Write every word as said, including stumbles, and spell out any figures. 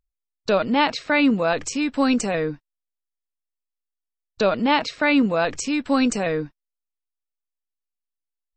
dot net Framework two point oh dot net Framework two point oh